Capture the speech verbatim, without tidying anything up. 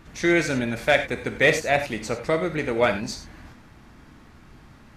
truism in the fact that the best athletes are probably the ones